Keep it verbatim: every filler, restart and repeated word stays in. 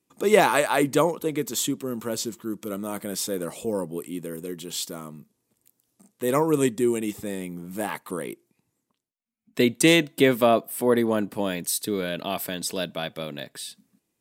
But yeah, I, I don't think it's a super impressive group, but I'm not going to say they're horrible either. They're just, um, they don't really do anything that great. They did give up forty-one points to an offense led by Bo Nix.